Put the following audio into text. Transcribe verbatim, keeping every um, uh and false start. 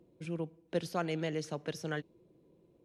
jurul persoanei mele sau personalității.